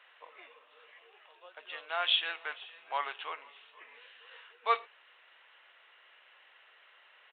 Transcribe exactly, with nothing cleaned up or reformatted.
اگه نه شعر به مال تو نیست.